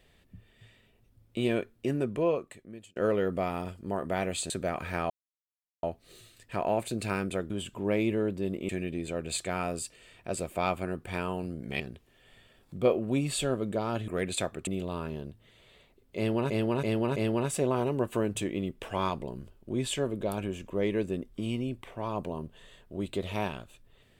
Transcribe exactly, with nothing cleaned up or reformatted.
You know, in the book mentioned earlier by Mark Batterson, it's about how how oftentimes our good is greater than opportunities are disguised as a five hundred pound man. But we serve a God who's the greatest opportunity lion. And when I and when I and when I and when I say lion, I'm referring to any problem. We serve a God who's greater than any problem we could have.